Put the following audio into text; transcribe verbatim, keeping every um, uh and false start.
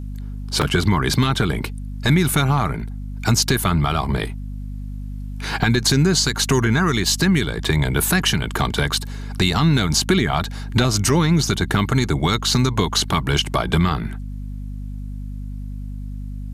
such as Maurice Maeterlinck, Emile Verhaeren, and Stéphane Mallarmé. And it's in this extraordinarily stimulating and affectionate context the unknown Spilliard does drawings that accompany the works and the books published by de Man.